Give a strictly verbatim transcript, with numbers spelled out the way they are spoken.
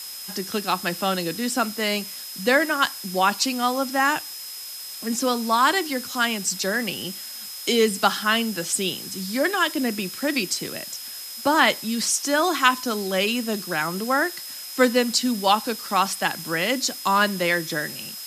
to click off my phone and go do something. They're not watching all of that. And so a lot of your client's journey is behind the scenes. You're not going to be privy to it, but you still have to lay the groundwork for them to walk across that bridge on their journey.